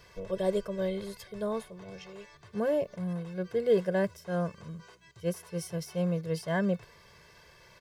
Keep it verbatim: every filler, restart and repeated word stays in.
On regardait comment les autres ils dansent, on mangeait. Мы любили играть в детстве со всеми друзьями.